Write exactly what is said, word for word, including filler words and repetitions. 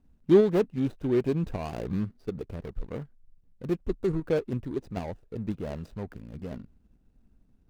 "You'll get used to it in time," said the caterpillar, and it put the hookah into its mouth and began smoking again.